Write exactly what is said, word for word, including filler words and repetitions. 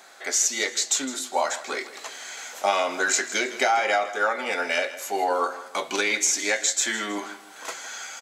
a C X two swash plate. Um, there's a good guide out there on the internet for a Blade C X two